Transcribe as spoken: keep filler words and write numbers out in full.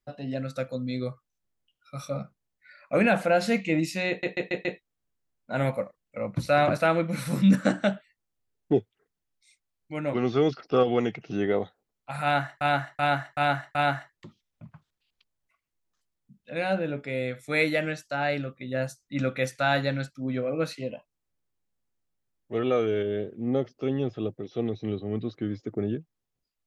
ya no está conmigo. Jaja. Hay una frase que dice. Ah, no me acuerdo, pero pues estaba, estaba muy profunda. Bueno, Bueno, sabemos que estaba buena y que te llegaba. ajá, ajá, ajá, ajá. Era de lo que fue ya no está y lo que ya es- y lo que está ya no es tuyo, algo así era. Era la de no extrañas a la persona sin los momentos que viste con ella.